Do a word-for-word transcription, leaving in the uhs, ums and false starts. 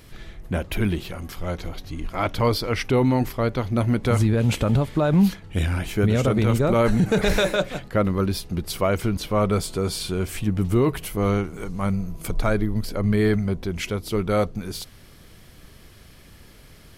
Natürlich am Freitag die Rathauserstürmung, Freitagnachmittag. Sie werden standhaft bleiben? Ja, ich werde Mehr standhaft bleiben. Karnevalisten bezweifeln zwar, dass das äh, viel bewirkt, weil äh, meine Verteidigungsarmee mit den Stadtsoldaten ist